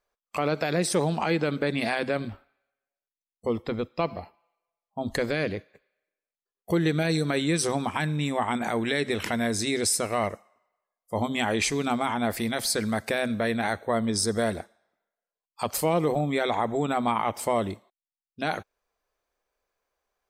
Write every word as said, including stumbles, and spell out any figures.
قالت: أليس هم أيضا بني آدم؟ قلت: بالطبع هم كذلك. كل ما يميزهم عني وعن أولاد الخنازير الصغار، فهم يعيشون معنا في نفس المكان بين أكوام الزبالة. أطفالهم يلعبون مع أطفالي، نأكل